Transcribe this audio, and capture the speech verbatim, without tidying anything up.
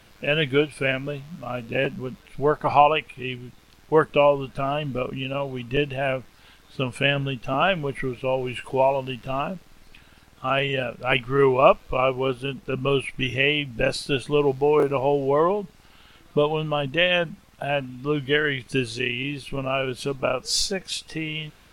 and a good family. My dad was workaholic. He worked all the time, but, you know, we did have some family time, which was always quality time. I uh, I grew up. I wasn't the most behaved, bestest little boy in the whole world. But when my dad had Lou Gehrig's disease, when I was about sixteen,